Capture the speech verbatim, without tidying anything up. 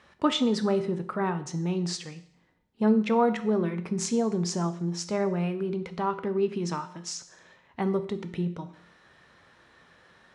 Pushing his way through the crowds in Main Street, young George Willard concealed himself in the stairway leading to Doctor Reefy's office and looked at the people.